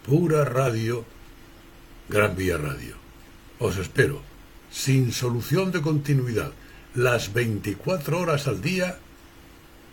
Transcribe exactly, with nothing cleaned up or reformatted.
Pura Radio, Gran Vía Radio. Os espero, sin solución de continuidad, las veinticuatro horas al día